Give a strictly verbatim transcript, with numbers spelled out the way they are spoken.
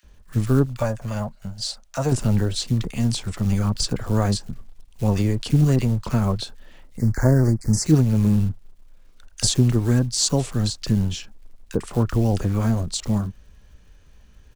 Reverbed by the mountains, other thunders seemed to answer from the opposite horizon, while the accumulating clouds, entirely concealing the moon, assumed a red, sulphurous tinge that foretold a violent storm.